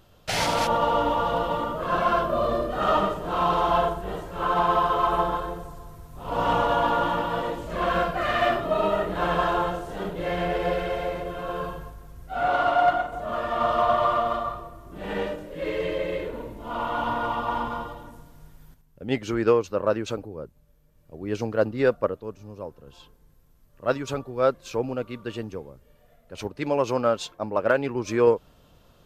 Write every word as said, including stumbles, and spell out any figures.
Amics oïdors de Ràdio Sant Cugat, avui és un gran dia per a tots nosaltres. Ràdio Sant Cugat som un equip de gent jove, que sortim a les ones amb la gran il·lusió